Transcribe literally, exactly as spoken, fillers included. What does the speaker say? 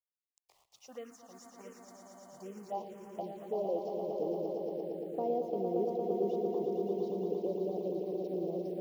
Students consider danger and poor lighting of the room, fires in waste pollution and pollution in the area and affecting livestock.